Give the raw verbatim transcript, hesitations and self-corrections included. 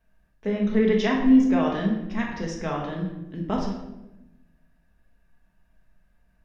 They include a Japanese garden, cactus garden, and butterfly